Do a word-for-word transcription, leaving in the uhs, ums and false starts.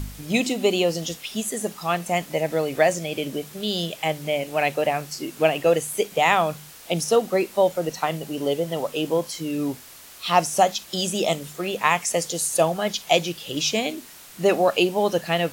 YouTube videos and just pieces of content that have really resonated with me. And then when I go down to, when I go to sit down, I'm so grateful for the time that we live in, that we're able to have such easy and free access to so much education, that we're able to kind of